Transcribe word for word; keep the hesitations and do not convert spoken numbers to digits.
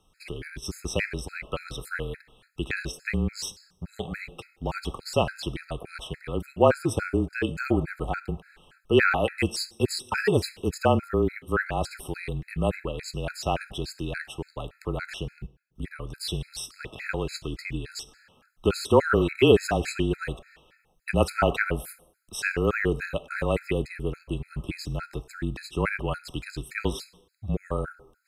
It's the same as like those afraid, because things won't make logical sense. You'll be like watching it, like, what is happening? That would never happen. But yeah, it's it's I think it's it's done very very masterfully in many ways. I mean, outside of just the actual like production, you know, that seems like hellishly tedious. The story is actually like, and that's why I kind of said earlier that I like the idea of it being one piece and not the three disjointed ones, because it feels more